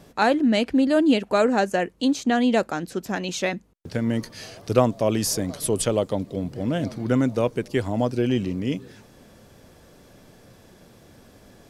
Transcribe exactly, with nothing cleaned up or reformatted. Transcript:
այլ մեկ միլիոն երկու հարյուր հազար, ինչն անիրական ցուցանիշ է։ Եթե մենք դրան տալիս ենք սոցիալական կոմպոնենտ, ուրեմն դա պետք է համադրելի լինի